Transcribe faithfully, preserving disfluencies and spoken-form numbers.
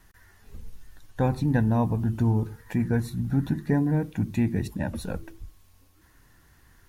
Touching the knob of the door triggers its Bluetooth camera to take a snapshot.